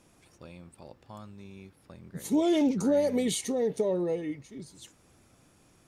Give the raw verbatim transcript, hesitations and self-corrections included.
Flame fall upon thee. Flame grant. Flame grant me strength already. Jesus.